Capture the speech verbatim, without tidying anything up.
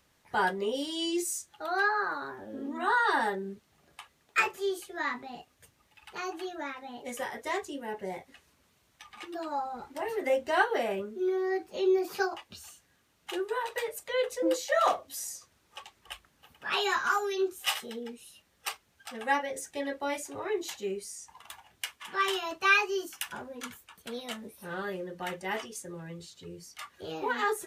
Bunnies run. Run. Daddy's rabbit. Daddy rabbit. Is that a daddy rabbit? No. Where are they going? No, in the shops. The rabbits go to the shops. Buy orange juice. The rabbit's gonna buy some orange juice. Buy your daddy's orange juice. Oh, you're gonna buy daddy some orange juice. Yeah. What else